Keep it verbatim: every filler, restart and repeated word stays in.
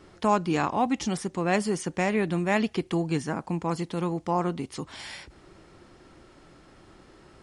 Todija obično se povezuje sa periodom velike tuge za kompozitorovu porodicu.